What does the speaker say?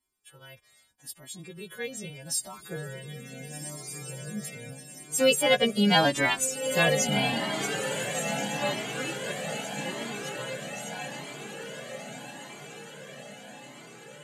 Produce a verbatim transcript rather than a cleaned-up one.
So, like, this person could be crazy and a stalker, and you don't know what you're getting into. So we set up an email address. Got his name.